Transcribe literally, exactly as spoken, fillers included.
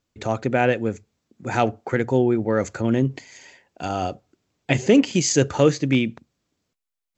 talked about it with how critical we were of Conan. Uh, I think he's supposed to be